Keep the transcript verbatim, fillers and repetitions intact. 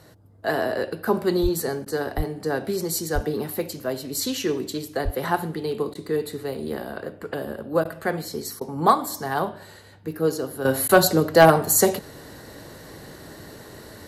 uh, companies and uh, and uh, businesses are being affected by this issue, which is that they haven't been able to go to their uh, uh, work premises for months now because of the first lockdown, the second.